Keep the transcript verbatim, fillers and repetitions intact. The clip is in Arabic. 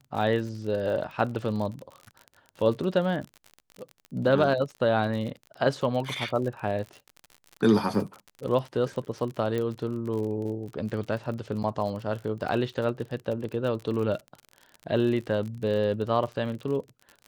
عايز آه، حد في المطبخ. فقلت له تمام. ده بقى مم. يا اسطى يعني اسوأ موقف حصل لي في حياتي. ايه اللي حصل؟ رحت يا اسطى اتصلت عليه قلت له انت كنت عايز حد في المطعم ومش عارف ايه وبتاع. قال لي اشتغلت في حته قبل كده؟ قلت له لا. قال لي طب بتعرف تعمل؟ قلت له